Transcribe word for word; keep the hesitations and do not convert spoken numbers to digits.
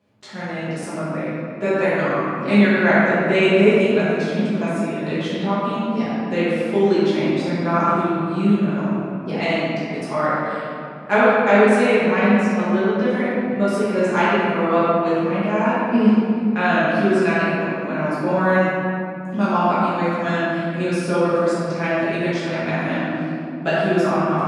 turn into someone they that they're not. And Yeah. you're correct, like, they they think nothing's changed, but that's the addiction talking. Yeah. They've fully changed, they're not who you know, Yeah. and it's hard. I would I would say mine's a little different, mostly 'cause I didn't grow up with my dad. Mm. Um, he was not even when when I was born. My mom got me away from him, and he was sober for some time, and eventually I met him, but he was on and off